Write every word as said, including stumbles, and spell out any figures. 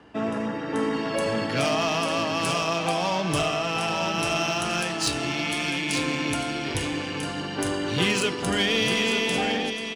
God Almighty, He's a prince.